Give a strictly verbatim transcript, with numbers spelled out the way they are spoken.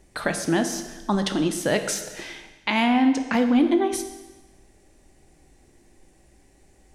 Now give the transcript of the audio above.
Christmas on the twenty-sixth, and I went and I